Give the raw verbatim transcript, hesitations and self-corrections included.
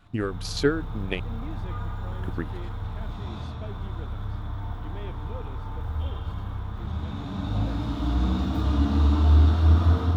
Your absurd name. In music, we try to create catchy, spiky rhythms. You may have noticed that first, these methods